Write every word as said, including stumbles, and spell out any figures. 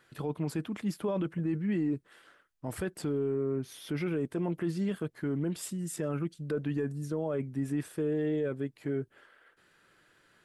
recommencer toute l'histoire depuis le début et en fait, euh, ce jeu, j'avais tellement de plaisir que même si c'est un jeu qui date d'il y a dix ans avec des effets, avec euh,